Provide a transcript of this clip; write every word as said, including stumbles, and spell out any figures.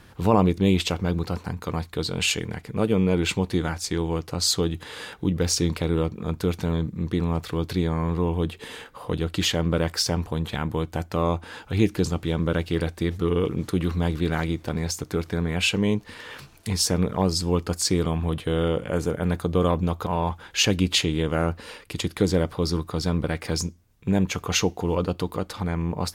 valamit mégiscsak megmutatnánk a nagy közönségnek. Nagyon erős motiváció volt az, hogy úgy beszéljünk erről a történelmi pillanatról, Trianonról, hogy, hogy a kis emberek szempontjából, tehát a, a hétköznapi emberek életéből tudjuk megvilágítani ezt a történelmi eseményt, hiszen az volt a célom, hogy ez, ennek a darabnak a segítségével kicsit közelebb hozzuk az emberekhez nem csak a sokkoló adatokat, hanem azt